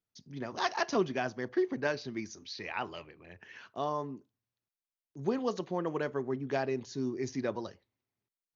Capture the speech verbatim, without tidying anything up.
you know, I, I told you guys, man, pre-production be some shit. I love it, man. Um, when was the point or whatever where you got into N C double A?